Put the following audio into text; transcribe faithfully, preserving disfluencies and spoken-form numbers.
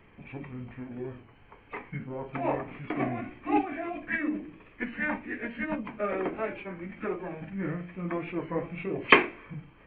something to uh, keep her up and she's going. Who will help you? If you, if you uh, had something to go wrong, yeah, then I'll sort it out myself.